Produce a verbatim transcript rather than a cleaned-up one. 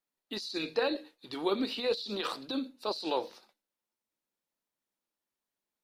Isental d wamek i asen-ixdem tasleḍt.